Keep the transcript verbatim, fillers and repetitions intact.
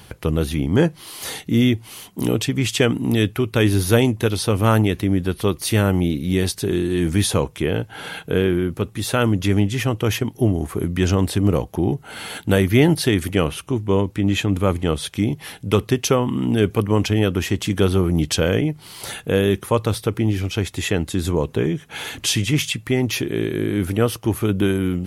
to nazwijmy. I oczywiście tutaj zainteresowanie tymi dotacjami jest wysokie. Podpisałem dziewięćdziesiąt osiem umów w bieżącym roku. Najwięcej wniosków, bo pięćdziesiąt dwa wnioski, dotyczą podłączenia do sieci gazowniczej. Kwota sto pięćdziesiąt sześć tysięcy złotych. trzydzieści pięć wniosków